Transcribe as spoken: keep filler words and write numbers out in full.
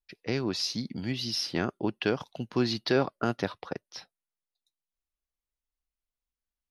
est aussi musicien, auteur, compositeur, interprète.